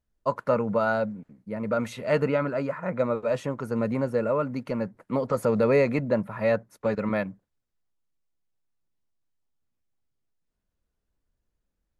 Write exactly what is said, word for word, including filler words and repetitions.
اكتر، وبقى يعني بقى مش قادر يعمل اي حاجه، ما بقاش ينقذ المدينه زي الاول. دي كانت نقطه سوداويه جدا في حياه سبايدر مان.